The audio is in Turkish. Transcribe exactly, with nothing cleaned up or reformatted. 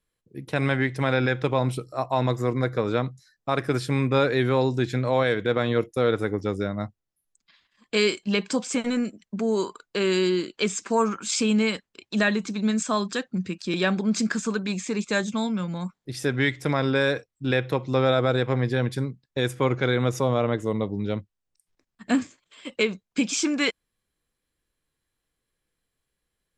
Kendime büyük ihtimalle laptop almış a- almak zorunda kalacağım. Arkadaşımın da evi olduğu için o evde, ben yurtta, öyle takılacağız yani. E, laptop senin bu e, e-spor şeyini ilerletebilmeni sağlayacak mı peki? Yani bunun için kasalı bilgisayar ihtiyacın olmuyor mu? İşte büyük ihtimalle laptopla beraber yapamayacağım için e-spor kariyerime son vermek zorunda bulunacağım. E, peki şimdi